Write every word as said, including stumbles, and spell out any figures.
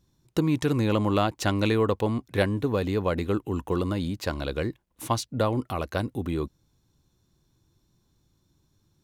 പത്ത് മീറ്റർ നീളമുള്ള ചങ്ങലയോടൊപ്പം രണ്ട് വലിയ വടികൾ ഉൾക്കൊള്ളുന്ന ഈ ചങ്ങലകൾ ഫസ്റ്റ് ഡൗൺ അളക്കാൻ ഉപയോഗിക്കുന്നു.